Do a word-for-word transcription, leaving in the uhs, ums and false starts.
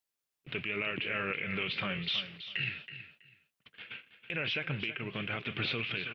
There'll be a large error in those times. In our second beaker, we're going to have the persulfate.